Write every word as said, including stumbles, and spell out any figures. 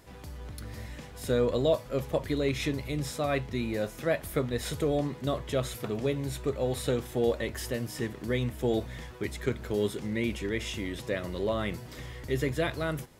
So a lot of population inside the uh, threat from this storm, not just for the winds but also for extensive rainfall, which could cause major issues down the line. Its exact land